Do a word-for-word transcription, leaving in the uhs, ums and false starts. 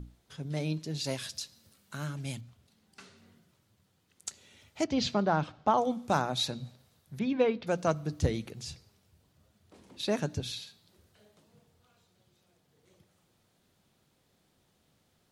Gemeente zegt amen. Het is vandaag Palmpasen. Wie weet wat dat betekent? Zeg het eens.